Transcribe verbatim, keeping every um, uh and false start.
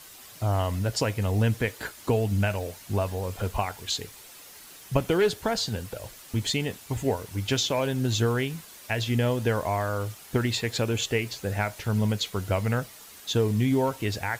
Um, that's like an Olympic gold medal level of hypocrisy. But there is precedent, though. We've seen it before. We just saw it in Missouri. As you know, there are thirty-six other states that have term limits for governor. So New York is actually